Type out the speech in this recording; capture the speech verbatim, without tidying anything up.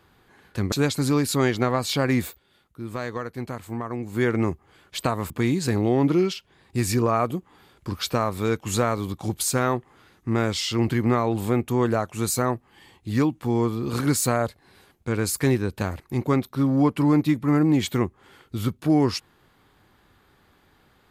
Também destas eleições, Nawaz Sharif, que vai agora tentar formar um governo, estava no país, em Londres, exilado, porque estava acusado de corrupção, mas um tribunal levantou-lhe a acusação e ele pôde regressar para se candidatar. Enquanto que o outro antigo primeiro-ministro, deposto